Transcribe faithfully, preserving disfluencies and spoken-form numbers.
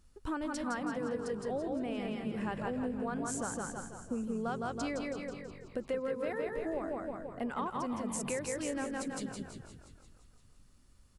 Upon a time there lived an old man who had only one son, whom he loved dearly, but they were very poor, and often had scarcely enough to eat.